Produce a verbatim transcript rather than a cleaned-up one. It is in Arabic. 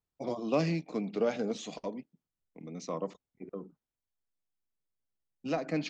والله كنت رايح لناس صحابي، هم ناس اعرفهم كده. لا كان